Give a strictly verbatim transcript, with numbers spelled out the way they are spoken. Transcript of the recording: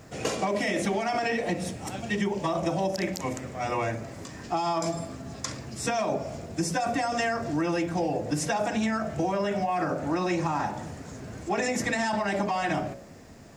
Okay, so what I'm going to do, I'm going to do the whole thing, by the way. Um, so, the stuff down there, really cold. The stuff in here, boiling water, really hot. What do you think is going to happen when I combine them?